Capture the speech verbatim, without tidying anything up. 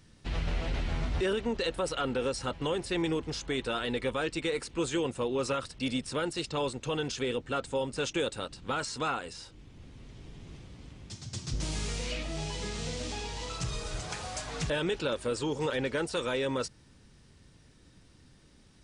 Irgendetwas anderes hat neunzehn Minuten später eine gewaltige Explosion verursacht, die die zwanzigtausend Tonnen schwere Plattform zerstört hat. Was war es? Ermittler versuchen eine ganze Reihe Mas